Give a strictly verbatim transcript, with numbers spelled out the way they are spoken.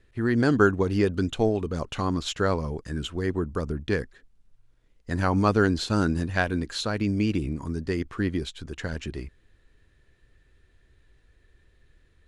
He remembered what he had been told about Tom Ostrello and his wayward brother Dick, and how mother and son had had an exciting meeting on the day previous to the tragedy.